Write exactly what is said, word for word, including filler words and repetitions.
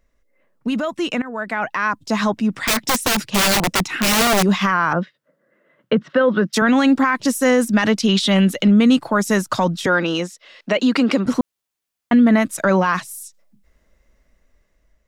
We built the Inner Workout app to help you practice self-care with the time you have. It's filled with journaling practices, meditations, and mini courses called Journeys that you can complete in ten minutes or less.